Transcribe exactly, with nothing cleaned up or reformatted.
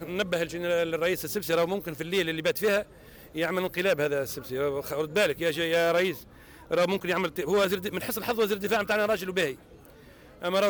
ننبه الرئيس السبسي راه ممكن في الليل اللي بات فيها يعمل انقلاب. هذا السبسي رد بالك يا يا رئيس، راه ممكن يعمل. هو من حسن الحظ وزير الدفاع نتاعنا راجل وباهي، اما